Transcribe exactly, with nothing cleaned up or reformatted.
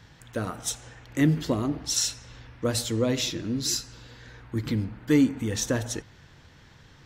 that implants, restorations, we can beat the aesthetic.